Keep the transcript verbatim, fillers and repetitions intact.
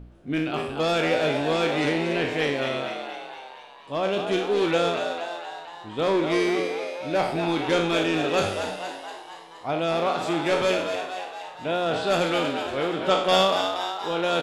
من أخبار أزواجهن شيئا. قالت الأولى: زوجي لحم جمل غث على رأس جبل لا سهل ويرتقى ولا